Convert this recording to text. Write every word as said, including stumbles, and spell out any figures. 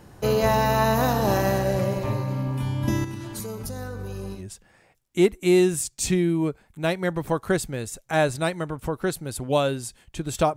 It is to Nightmare Before Christmas as Nightmare Before Christmas was to the stop